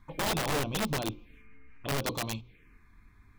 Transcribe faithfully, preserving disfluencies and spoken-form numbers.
Hola, hola, menos mal. Ahora me toca a mí.